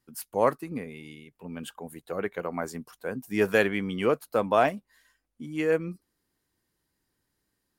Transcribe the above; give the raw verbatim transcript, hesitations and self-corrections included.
de Sporting, e pelo menos com vitória, que era o mais importante. Dia derby minhoto também. E, um,